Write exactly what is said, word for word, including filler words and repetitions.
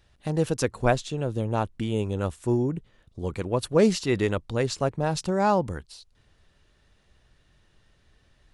And if it's a question of there not being enough food, look at what's wasted in a place like Master Albert's.